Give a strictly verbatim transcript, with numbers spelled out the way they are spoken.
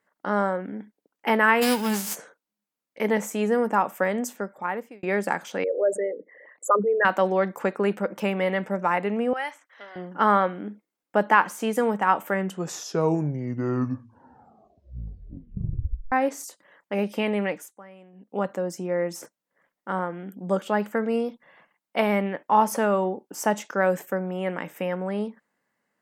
Um, and I was in a season without friends for quite a few years, actually. It wasn't something that the Lord quickly pro- came in and provided me with. Mm. Um, but that season without friends was so needed. Christ, like I can't even explain what those years um, looked like for me. And also such growth for me and my family.